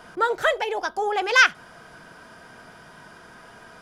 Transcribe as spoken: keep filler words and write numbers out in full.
มึงขึ้นไปดูกับกูเลยไหมล่ะ